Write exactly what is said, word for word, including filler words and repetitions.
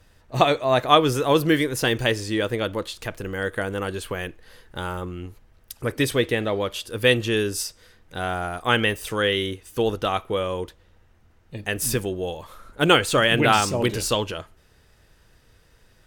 I, like I was, I was moving at the same pace as you. I think I'd watched Captain America, and then I just went. Um, like this weekend, I watched Avengers, uh, Iron Man three, Thor: The Dark World, and, and Civil War. Uh, no, sorry, and Winter um, Soldier. Winter Soldier.